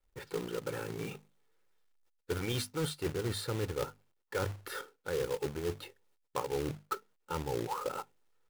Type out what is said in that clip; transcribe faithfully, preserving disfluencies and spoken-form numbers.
v tom zabrání. V místnosti byli sami dva, Kat a jeho oběť, pavouk a moucha.